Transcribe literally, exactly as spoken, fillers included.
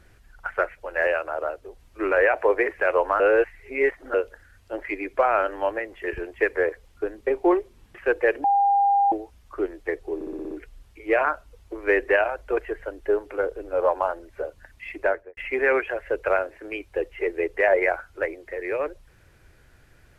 Așa spunea Ioana Radu. La ea povestea romană e să înfiripa în moment ce își începe cântecul, să termine cu cântecul. Ea vedea tot ce se întâmplă în romanță și dacă și reușea să transmită ce vedea ea la interior,